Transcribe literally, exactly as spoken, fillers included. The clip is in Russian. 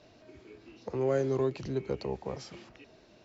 онлайн уроки для пятого класса